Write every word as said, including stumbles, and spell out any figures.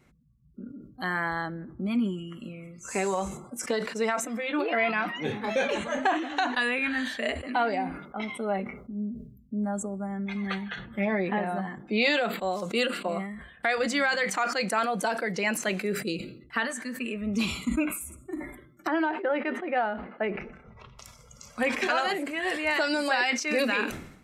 Um, many years. Okay, well, that's good because we have some for you to wear right now. Are they gonna fit? Oh yeah. I'll have to like nuzzle them in there. There we How's go. That? Beautiful, beautiful. Yeah. All right, would you rather talk like Donald Duck or dance like Goofy? How does Goofy even dance? I don't know. I feel like it's like a like like oh, that's good. Yeah, something so like I choose Goofy. That.